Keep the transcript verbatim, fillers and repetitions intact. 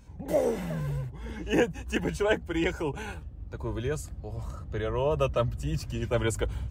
И, типа, человек приехал, такой в лес, ох, природа, там птички, и там резко...